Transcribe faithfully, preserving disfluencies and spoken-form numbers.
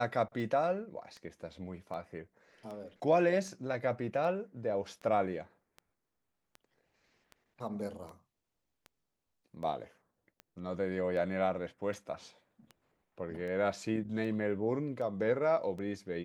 La capital... Buah, es que esta es muy fácil. A ver. ¿Cuál es la capital de Australia? Canberra. Vale. No te digo ya ni las respuestas. Porque era Sydney, Melbourne, Canberra o Brisbane.